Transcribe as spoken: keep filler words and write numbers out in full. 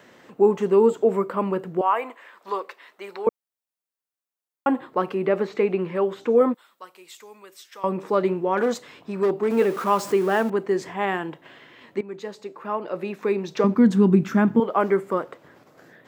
Woe to those overcome with wine. Look, the Lord like a devastating hailstorm, like a storm with strong flooding waters. He will bring it across the land with his hand. The majestic crown of Ephraim's drunkards will be trampled underfoot.